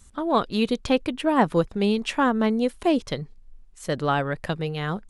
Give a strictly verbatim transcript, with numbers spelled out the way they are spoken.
"I want you to take a drive with me and try my new phaeton," said Lyra, coming out.